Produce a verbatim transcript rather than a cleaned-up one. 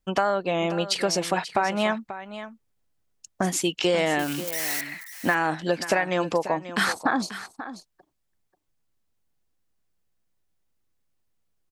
contado que mi chico se fue a España, así que nada, lo extraño un poco.